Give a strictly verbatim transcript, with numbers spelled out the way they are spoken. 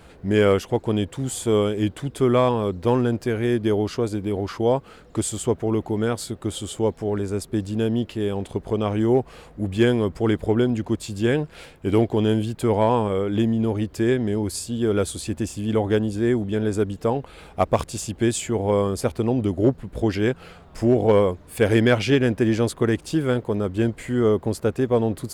Mais euh, je crois qu'on est tous euh, et toutes là euh, dans l'intérêt des Rochoises et des Rochois, que ce soit pour le commerce, que ce soit pour les aspects dynamiques et entrepreneuriaux ou bien pour les problèmes du quotidien. Et donc on invitera euh, les minorités mais aussi euh, la société civile organisée ou bien les habitants à participer sur euh, un certain nombre de groupes projets pour euh, faire émerger l'intelligence collective hein, qu'on a bien pu euh, constater pendant toute